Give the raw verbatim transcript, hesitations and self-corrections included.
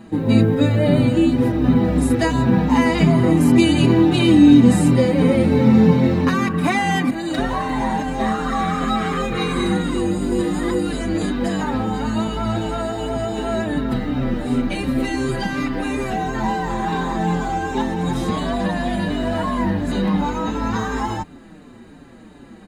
Be brave. Stop asking me to stay. I can't love you in the dark. It feels like we're oceans apart.